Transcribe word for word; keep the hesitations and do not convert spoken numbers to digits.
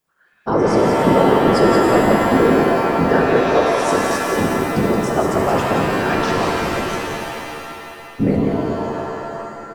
Also so so so dann zum Beispiel einschlafen.